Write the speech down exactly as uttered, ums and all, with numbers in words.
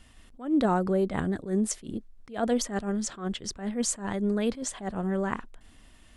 One dog lay down at Lynn's feet, the other sat on his haunches by her side and laid his head on her lap.